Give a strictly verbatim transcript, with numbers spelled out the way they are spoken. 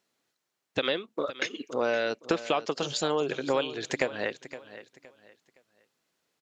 تمام، والطفل عنده تلتاشر سنة هو اللي هو اللي ارتكبها يعني.